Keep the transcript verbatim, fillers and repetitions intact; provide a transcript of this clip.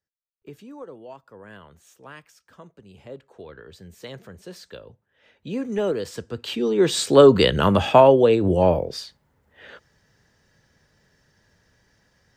If you were to walk around Slack's company headquarters in San Francisco, you'd notice a peculiar slogan on the hallway walls.